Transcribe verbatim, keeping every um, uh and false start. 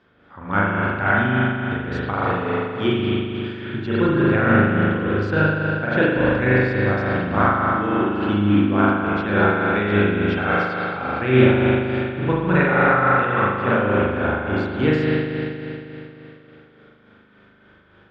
Amari britanii de pe spatele ei. Începând de anul viitor însă, acel portret se va schimba, locul fiind luat de cel al regelui Charles al treilea. După cum relata Emma Calloway de la S B S,